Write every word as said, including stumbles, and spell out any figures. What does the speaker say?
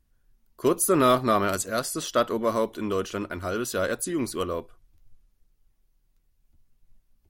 Kurz danach nahm er als erstes Stadtoberhaupt in Deutschland ein halbes Jahr Erziehungsurlaub.